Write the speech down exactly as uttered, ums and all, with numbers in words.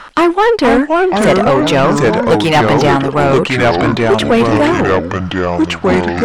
I wonder, I wonder said Ojo, said looking Ojo, up and down the road, looking up and down which way to go? Which way to go?